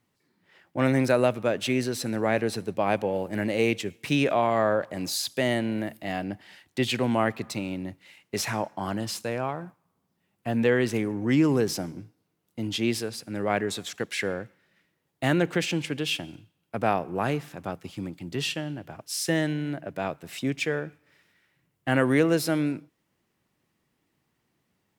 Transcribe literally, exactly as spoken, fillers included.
One of the things I love about Jesus and the writers of the Bible in an age of P R and spin and digital marketing is how honest they are. And there is a realism in Jesus and the writers of Scripture and the Christian tradition about life, about the human condition, about sin, about the future, and a realism